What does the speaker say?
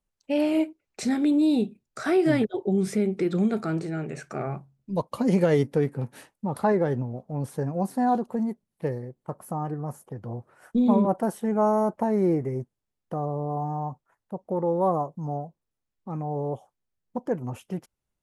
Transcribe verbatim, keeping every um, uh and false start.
えー、ちなみに、海外うん。の温泉ってどんな感じなんですか？まあ、海外というか、まあ、海外の温泉、温泉ある国ってたくさんありますけど、まあ、うん。私がタイで行ったところは、もう、あの、ホテルの敷地